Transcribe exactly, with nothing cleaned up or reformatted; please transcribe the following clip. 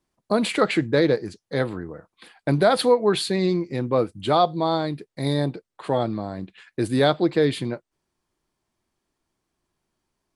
Unstructured data is everywhere. And that's what we're seeing in both JobMind and CronMind, is the application